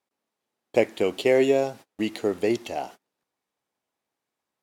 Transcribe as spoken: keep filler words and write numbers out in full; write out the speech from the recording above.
Pectocaria recurvata.